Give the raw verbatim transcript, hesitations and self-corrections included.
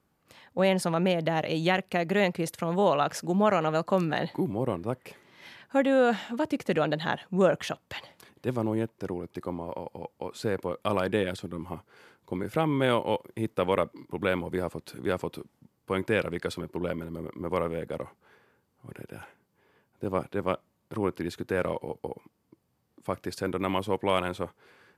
Och en som var med där är Jerker Grönqvist från Vålax. God morgon och välkommen. God morgon, tack. Hör du, vad tyckte du om den här workshopen? Det var nog jätteroligt att komma och, och, och se på alla idéer som de har kommit fram med och, och hitta våra problem. Och vi har fått, vi har fått poängtera vilka som är problemen med, med våra vägar. Och, och det, där. Det, var, det var roligt att diskutera och, och faktiskt sen då när man såg planen så